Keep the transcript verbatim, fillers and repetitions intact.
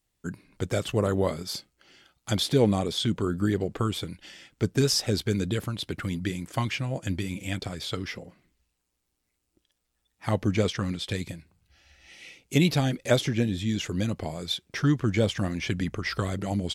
but that's what I was. I'm still not a super agreeable person, but this has been the difference between being functional and being antisocial. How progesterone is taken. Anytime estrogen is used for menopause, true progesterone should be prescribed almost